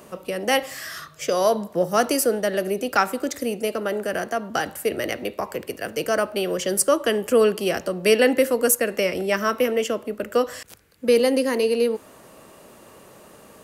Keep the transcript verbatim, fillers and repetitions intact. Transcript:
Shop के अंदर। Shop बहुत ही सुंदर लग रही थी, काफ़ी कुछ खरीदने का मन कर रहा था, बट फिर मैंने अपनी पॉकेट की तरफ देखा और अपने इमोशंस को कंट्रोल किया। तो बेलन पे फोकस करते हैं। यहाँ पे हमने शॉपकीपर को बेलन दिखाने के लिए